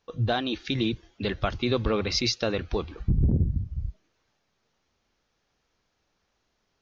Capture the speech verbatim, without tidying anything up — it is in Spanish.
Danny Philippe del Partido Progresista del Pueblo.